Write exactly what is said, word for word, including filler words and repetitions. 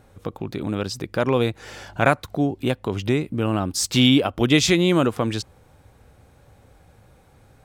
Fakulty Univerzity Karlovy. Radku, jako vždy, bylo nám ctí a potěšením a doufám, že